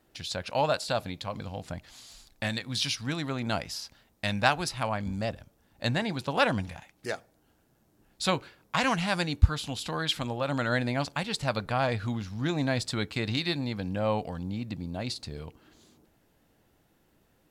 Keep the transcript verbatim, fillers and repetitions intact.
intersection, all that stuff. And he taught me the whole thing. And it was just really, really nice. And that was how I met him. And then he was the Letterman guy. Yeah. So I don't have any personal stories from the Letterman or anything else. I just have a guy who was really nice to a kid he didn't even know or need to be nice to.